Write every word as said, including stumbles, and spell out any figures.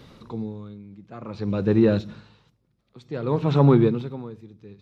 como en guitarras, en baterías. Hostia, lo hemos pasado muy bien, no sé cómo decirte.